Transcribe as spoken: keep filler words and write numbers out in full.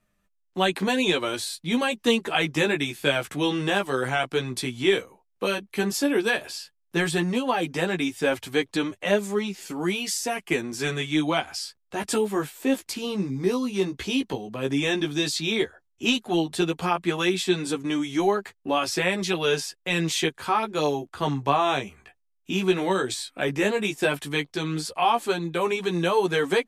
Like many of us, you might think identity theft will never happen to you. But consider this. There's a new identity theft victim every three seconds in the U S That's over fifteen million people by the end of this year, equal to the populations of New York, Los Angeles, and Chicago combined. Even worse, identity theft victims often don't even know they're victims.